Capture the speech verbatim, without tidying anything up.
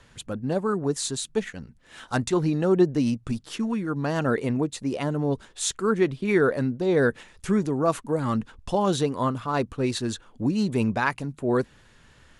but never with suspicion, until he noted the peculiar manner in which the animal skirted here and there through the rough ground, pausing on high places, weaving back and forth,